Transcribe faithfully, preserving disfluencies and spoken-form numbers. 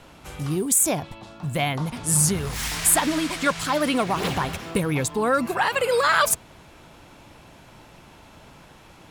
You sip, then zoom. Suddenly, you're piloting a rocket bike. Barriers blur, gravity laughs.